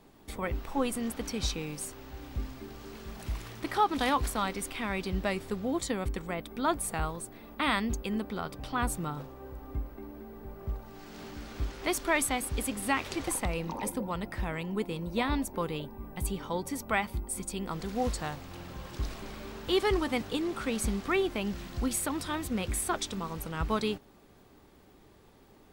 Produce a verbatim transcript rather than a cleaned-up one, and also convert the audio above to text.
before it poisons the tissues. The carbon dioxide is carried in both the water of the red blood cells and in the blood plasma. This process is exactly the same as the one occurring within Jan's body as he holds his breath sitting underwater. Even with an increase in breathing, we sometimes make such demands on our body